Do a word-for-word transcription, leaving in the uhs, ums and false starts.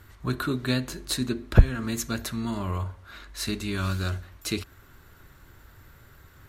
"We could get to the pyramids by tomorrow," said the other, taking